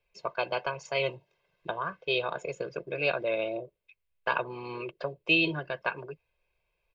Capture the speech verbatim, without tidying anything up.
hoặc là data science. Đó, thì họ sẽ sử dụng dữ liệu để tạo, ừm, thông tin hoặc là tạo một cái